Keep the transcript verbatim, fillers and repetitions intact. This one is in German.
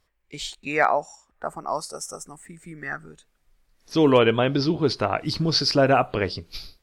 ich gehe auch davon aus, dass das noch viel, viel mehr wird. So Leute, mein Besuch ist da. Ich muss jetzt leider abbrechen.